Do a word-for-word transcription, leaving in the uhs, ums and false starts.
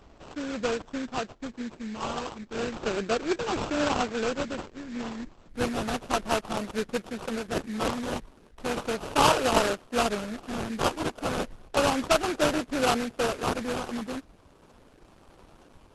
to the Clean Talk speaking tomorrow on Thursday, but even I'll share it out later this evening during my next hot talk on we could see some of that minor coastal saltwater flooding, and that would occur around seven thirty p.m. in Fort Lauderdale, Alabama.